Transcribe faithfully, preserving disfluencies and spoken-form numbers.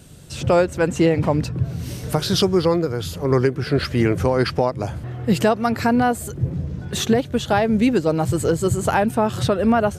Stolz, wenn es hier hinkommt. Was ist so Besonderes an Olympischen Spielen für euch Sportler? Ich glaube, man kann das schlecht beschreiben, wie besonders es ist. Es ist einfach schon immer das